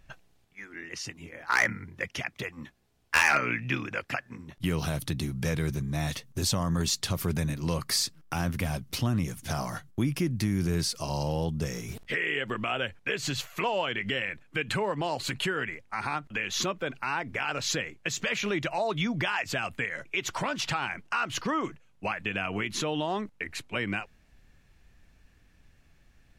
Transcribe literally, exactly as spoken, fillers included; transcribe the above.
You listen here. I'm the captain. I'll do the cutting. You'll have to do better than that. This armor's tougher than it looks. I've got plenty of power. We could do this all day. Hey, everybody. This is Floyd again. Ventura Mall Security. Uh-huh. There's something I gotta say, especially to all you guys out there. It's crunch time. I'm screwed. Why did I wait so long? Explain that.